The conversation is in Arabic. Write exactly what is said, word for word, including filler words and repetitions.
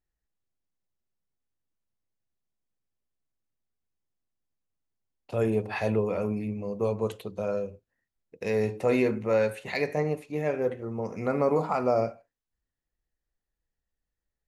طيب حلو قوي موضوع بورتو ده. آه، طيب، آه، في حاجة تانية فيها غير الم... ان انا اروح على